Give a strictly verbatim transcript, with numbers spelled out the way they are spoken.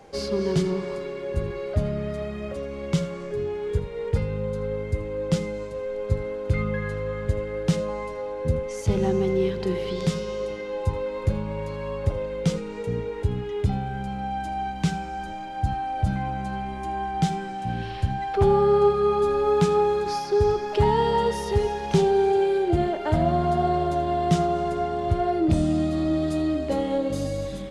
Son amour. C'est la manière de vie. Pour ce que c'était le Hannibal,